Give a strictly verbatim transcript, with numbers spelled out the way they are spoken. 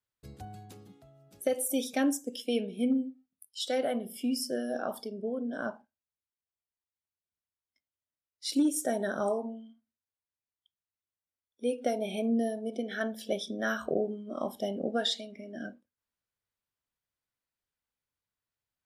Setz dich ganz bequem hin, stell deine Füße auf dem Boden ab, schließ deine Augen, leg deine Hände mit den Handflächen nach oben auf deinen Oberschenkeln ab.